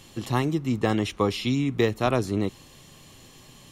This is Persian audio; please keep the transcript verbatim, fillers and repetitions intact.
دلتنگ دیدنش باشی بهتر از اینه.